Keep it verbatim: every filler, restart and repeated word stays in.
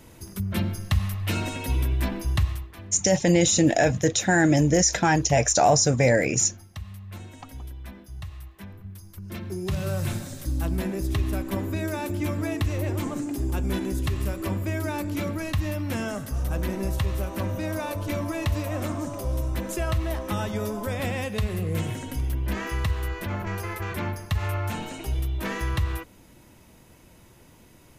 Definition of the term in this context also varies. Well, administrator come fi rock your rhythm. Administrator come fi rock your rhythm now. Administrator come fi rock your rhythm. Tell me, are you ready?